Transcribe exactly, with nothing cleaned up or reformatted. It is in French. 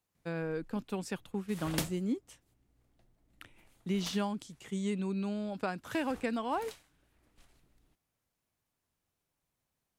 euh, quand on s'est retrouvés dans les Zéniths, les gens qui criaient nos noms, enfin très rock'n'roll.